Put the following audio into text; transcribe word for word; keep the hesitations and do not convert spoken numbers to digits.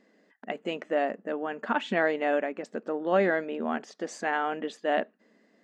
I think that the one cautionary note, I guess, that the lawyer in me wants to sound is that